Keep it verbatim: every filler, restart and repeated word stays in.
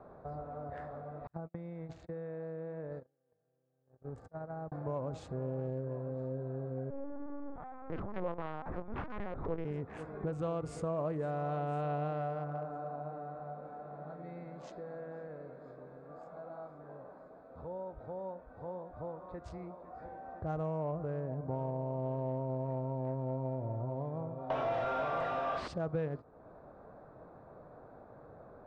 همیشه رو سرم باشه. میخونه با من کنی بذار سایه همیشه رو سرم. خوب خوب خوب خوب که چی قرار ما شب